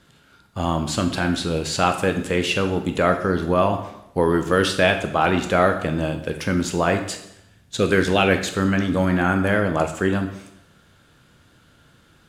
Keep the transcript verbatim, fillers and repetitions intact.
Um, sometimes the soffit and fascia will be darker as well, or reverse that, the body's dark and the, the trim is light. So there's a lot of experimenting going on there, a lot of freedom.